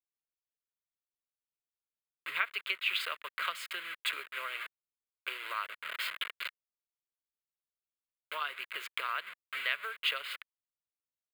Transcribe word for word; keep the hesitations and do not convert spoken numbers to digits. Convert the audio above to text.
You have to get yourself accustomed to ignoring a lot of messages. Why? Because God never just